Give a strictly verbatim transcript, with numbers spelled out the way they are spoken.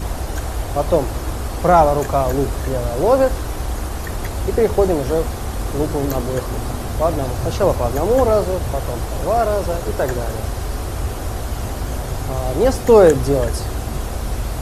Потом правая рука лук, левая ловит. И переходим уже к луку на обоих руках. По одному. Сначала по одному разу, потом по два раза и так далее. Не стоит делать